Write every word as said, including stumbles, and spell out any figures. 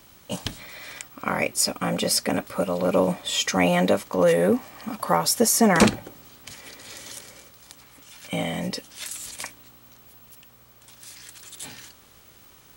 Alright, so I'm just going to put a little strand of glue across the center, and